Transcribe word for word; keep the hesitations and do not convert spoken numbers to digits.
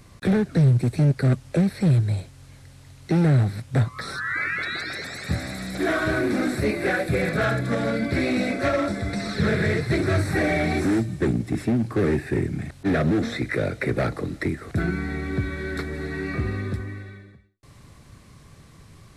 Club veinticinco F M, Lovebox. La música que va contigo, nueve cinco seis. Club veinticinco F M, la música que va contigo.